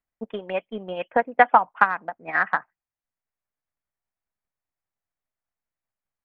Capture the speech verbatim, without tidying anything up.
กี่เมตร กี่เมตร เพื่อที่จะสอบผ่านแบบเนี้ยค่ะ